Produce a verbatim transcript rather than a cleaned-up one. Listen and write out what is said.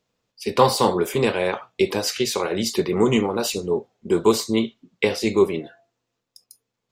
Cet ensemble funéraire est inscrit sur la liste des monuments nationaux de Bosnie-Herzégovine.